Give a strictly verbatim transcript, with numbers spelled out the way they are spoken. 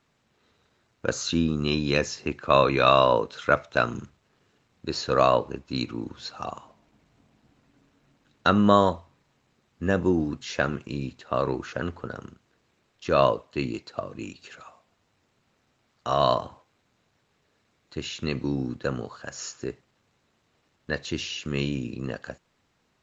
و سینه ای از حکایات رفتم به سراغ دیروزها. اما نبود شمعی تا روشن کنم جاده تاریک را. آه، تشنه بودم و خسته، نه چشمه‌ای نه قطره.